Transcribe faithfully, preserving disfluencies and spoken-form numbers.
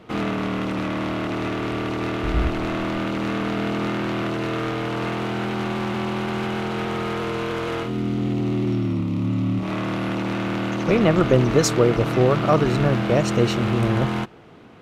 We've never been this way before. Oh, there's no gas station here.